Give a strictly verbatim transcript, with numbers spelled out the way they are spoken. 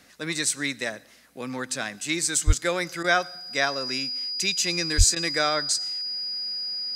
Let me just read that one more time. Jesus was going throughout Galilee, teaching in their synagogues,